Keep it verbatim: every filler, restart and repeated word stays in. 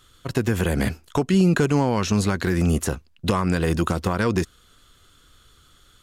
Foarte devreme. Copiii încă nu au ajuns la grădiniță. Doamnele educatoare au decis